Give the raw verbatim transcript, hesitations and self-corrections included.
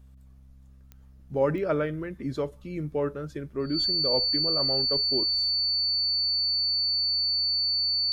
Body alignment is of key importance in producing the optimal amount of force.